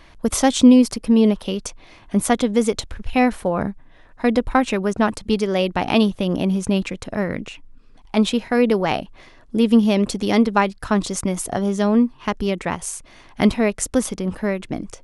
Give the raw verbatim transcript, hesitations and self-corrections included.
With such news to communicate, and such a visit to prepare for, her departure was not to be delayed by anything in his nature to urge, and she hurried away, leaving him to the undivided consciousness of his own happy address, and her explicit encouragement.